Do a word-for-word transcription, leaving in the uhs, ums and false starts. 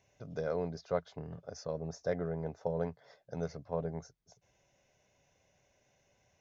their own destruction. I saw them staggering and falling, and the supporting